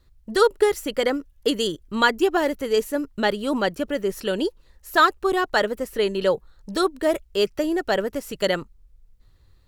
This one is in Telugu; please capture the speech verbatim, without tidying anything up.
ధూప్ఘర్ శిఖరం, ఇది మధ్య భారతదేశం మరియు మధ్యప్రదేశ్లోని సాత్పురా పర్వత శ్రేణిలో ధూప్ఘర్ ఎత్తైన పర్వత శిఖరం.